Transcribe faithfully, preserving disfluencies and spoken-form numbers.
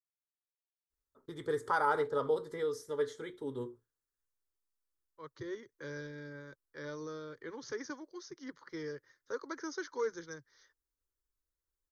Pedir pra eles pararem, pelo amor de Deus, senão vai destruir tudo. Ok, é, ela. Eu não sei se eu vou conseguir, porque. Sabe como é que são essas coisas, né?